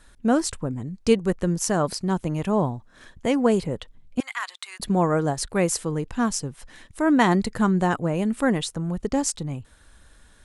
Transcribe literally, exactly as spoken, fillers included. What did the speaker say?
Most women did with themselves nothing at all. They waited, in attitudes more or less gracefully passive, for a man to come that way and furnish them with a destiny.